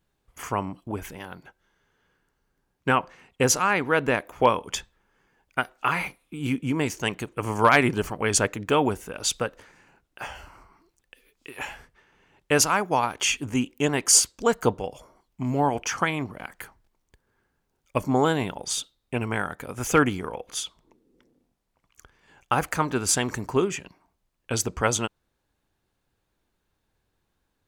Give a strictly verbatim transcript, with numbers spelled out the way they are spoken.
from within. Now, as I read that quote, I, I you, you may think of a variety of different ways I could go with this, but as I watch the inexplicable moral train wreck of millennials in America, the thirty-year-olds, I've come to the same conclusion as the president.